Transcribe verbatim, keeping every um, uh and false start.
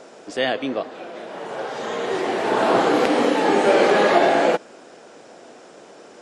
唔使係邊個？